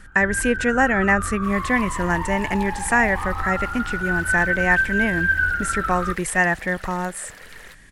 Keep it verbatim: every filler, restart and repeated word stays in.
I received your letter announcing your journey to London and your desire for a private interview on Saturday afternoon, Mister Balderby said after a pause.